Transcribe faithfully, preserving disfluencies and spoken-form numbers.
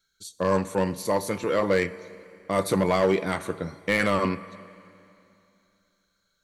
um, from South Central L A uh, to Malawi, Africa. And um,